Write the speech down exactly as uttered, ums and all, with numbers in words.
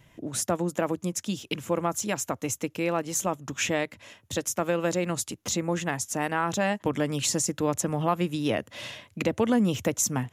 Ústavu zdravotnických informací a statistiky Ladislav Dušek představil veřejnosti tři možné scénáře, podle nich se situace mohla vyvíjet. Kde podle nich teď jsme?